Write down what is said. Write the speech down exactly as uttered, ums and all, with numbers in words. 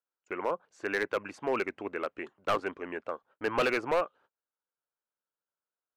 Seulement, c'est le rétablissement ou le retour de la paix, dans un premier temps. Mais malheureusement,